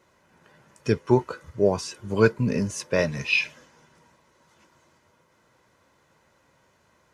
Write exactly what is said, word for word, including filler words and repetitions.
The book was written in Spanish.